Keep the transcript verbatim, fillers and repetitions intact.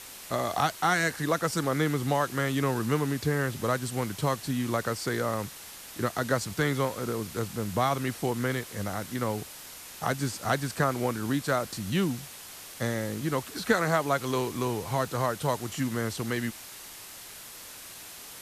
Uh, I, I actually, like I said, my name is Mark, man. You don't remember me, Terrence, but I just wanted to talk to you. Like I say, um, you know, I got some things on that was, that's been bothering me for a minute, and I, you know, I just, I just kind of wanted to reach out to you, and you know, just kind of have like a little, little heart-to-heart talk with you, man. So maybe.